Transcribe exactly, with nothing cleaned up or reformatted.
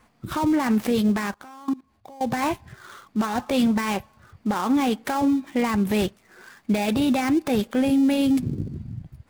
Không làm phiền bà con, cô bác, bỏ tiền bạc, bỏ ngày công làm việc để đi đám tiệc liên miên.